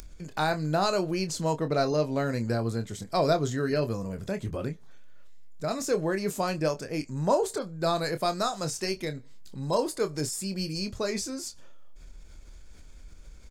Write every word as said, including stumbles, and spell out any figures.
I'm not a weed smoker, but I love learning. That was interesting. Oh, that was Uriel Villanueva. Thank you, buddy. Donna said, where do you find Delta eight? Most of, Donna, if I'm not mistaken, most of the C B D places